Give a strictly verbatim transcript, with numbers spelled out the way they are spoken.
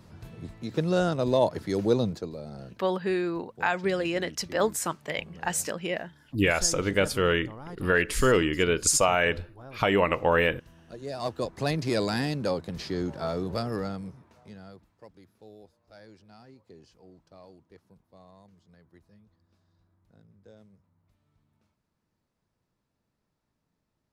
You can learn a lot if you're willing to learn. People who are really in it to build something are still here. Yes, I think that's very, very true. You get to decide how you want to orient. Uh, yeah, I've got plenty of land I can shoot over. Um, you know, probably four thousand acres, all told, different farms and everything. And um,